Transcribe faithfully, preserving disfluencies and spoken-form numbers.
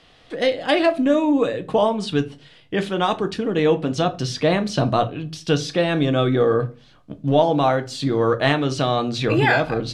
I have no qualms with if an opportunity opens up to scam somebody, to scam, you know, your Walmarts, your Amazons, your yeah. whoever's.